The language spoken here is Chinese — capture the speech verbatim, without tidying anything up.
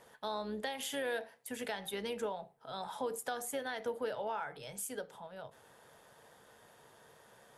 嗯，但是就是感觉那种，嗯，后期到现在都会偶尔联系的朋友，